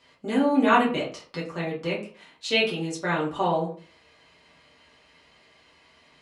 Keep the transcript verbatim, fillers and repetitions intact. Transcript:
"No, not a bit," declared Dick, shaking his brown poll.